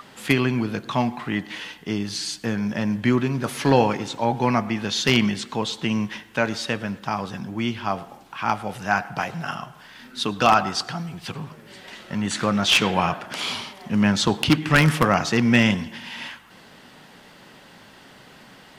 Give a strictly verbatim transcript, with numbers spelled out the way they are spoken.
filling with the concrete is and, and building the floor is all gonna be the same. It's costing thirty-seven thousand dollars. We have half of that by now. So God is coming through and He's gonna show up. Amen. So keep praying for us. Amen.